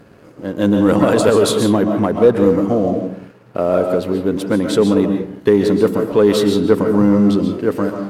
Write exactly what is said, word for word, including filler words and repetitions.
and, and then realized I was in my, my bedroom at home, because uh, we've been spending so many days in different places and different rooms and different